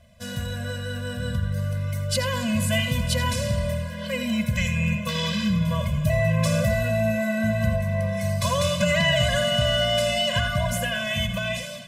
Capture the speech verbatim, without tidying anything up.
Trang giấy trắng hay tình bốn mộng mơ.